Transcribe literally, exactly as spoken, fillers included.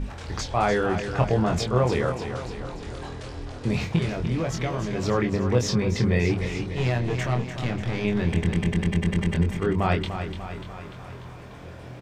expired a couple months earlier. I mean, you know, the U S government has already been listening to me and the Trump campaign and, and through my